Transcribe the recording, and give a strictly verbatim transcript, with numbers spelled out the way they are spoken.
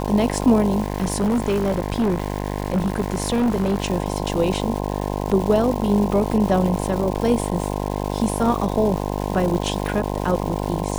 The next morning, as soon as daylight appeared, and he could discern the nature of his situation, the well being broken down in several places, he saw a hole by which he crept out with ease.